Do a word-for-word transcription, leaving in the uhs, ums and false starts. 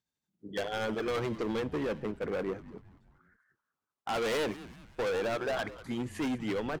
Ya de los instrumentos ya te encargarías tú. A ver, poder hablar quince idiomas